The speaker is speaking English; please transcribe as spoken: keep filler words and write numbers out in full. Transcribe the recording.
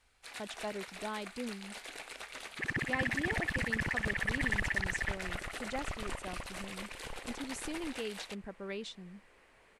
Much better to die doomed. The idea of giving public readings from the stories suggested itself to him, and he was soon engaged in preparation.